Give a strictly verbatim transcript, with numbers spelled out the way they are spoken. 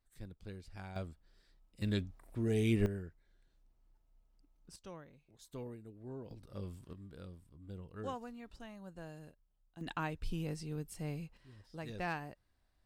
kind of players have in a greater story story in the world of of Middle Earth. Well, when you're playing with a an I P, as you would say, yes. like yes. that,